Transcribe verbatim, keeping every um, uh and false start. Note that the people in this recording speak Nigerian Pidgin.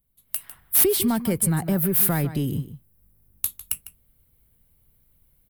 Fish market na every Friday.